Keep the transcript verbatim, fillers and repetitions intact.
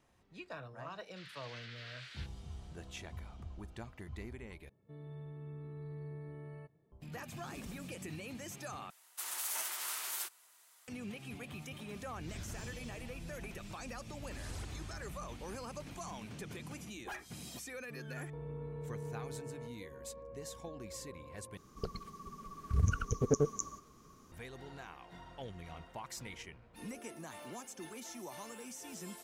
You got a right? lot of info in there. The Checkup with Doctor David Agan. That's right, you get to name this dog. New Nicky, Ricky, Dickie, and Dawn next Saturday night at eight thirty to find out the winner. You better vote or he'll have a bone to pick with you. See what I did there? For thousands of years, this holy city has been available now, only on Fox Nation. Nick at Night wants to wish you a holiday season